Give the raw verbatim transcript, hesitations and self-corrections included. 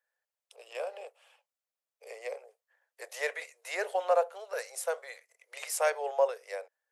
Yani e, yani e, diğer bir diğer konular hakkında da insan bir bilgi sahibi olmalı yani.